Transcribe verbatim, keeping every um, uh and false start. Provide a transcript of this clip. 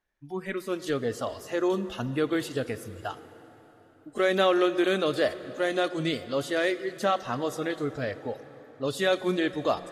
동부 헤르손 지역에서 새로운 반격을 시작했습니다. 우크라이나 언론들은 어제 우크라이나 군이 러시아의 일 차 방어선을 돌파했고 러시아 군 일부가